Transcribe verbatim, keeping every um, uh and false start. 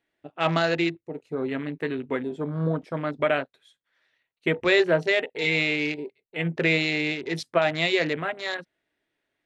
a Madrid, porque obviamente los vuelos son mucho más baratos. ¿Qué puedes hacer? Eh, entre España y Alemania